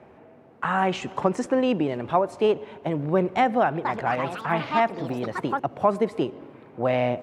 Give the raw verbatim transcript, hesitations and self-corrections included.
I should consistently be in an empowered state, and whenever I meet my clients, I have to be in a state, a positive state, where